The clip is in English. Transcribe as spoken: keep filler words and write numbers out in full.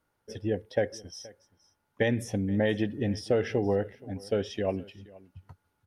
University of Texas, Benson majored in social work and sociology.